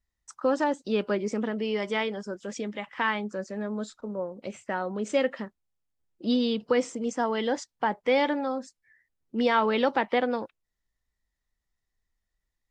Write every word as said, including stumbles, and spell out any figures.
cosas y después ellos siempre han vivido allá y nosotros siempre acá, entonces no hemos como estado muy cerca. Y pues mis abuelos paternos, mi abuelo paterno